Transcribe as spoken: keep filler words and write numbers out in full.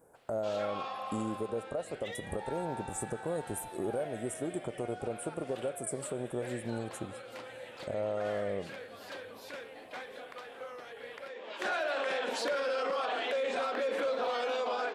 И когда я спрашиваю там типа про тренинги, про что такое, то есть реально есть люди, которые прям супер гордятся тем, что они никогда в жизни не учились.